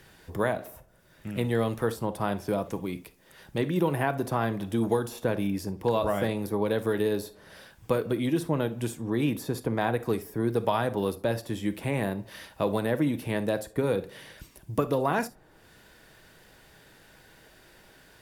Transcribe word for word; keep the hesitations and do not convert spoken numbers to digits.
breadth mm. in your own personal time throughout the week. Maybe you don't have the time to do word studies and pull out right. things or whatever it is, but but you just want to just read systematically through the Bible as best as you can, uh, whenever you can. That's good. But the last